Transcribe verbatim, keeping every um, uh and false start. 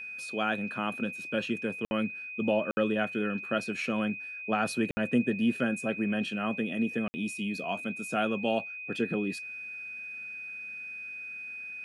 swag and confidence, especially if they're throwing the ball early after their impressive showing last week. And I think the defense, like we mentioned, I don't think anything on E C U's offensive side of the ball, particularly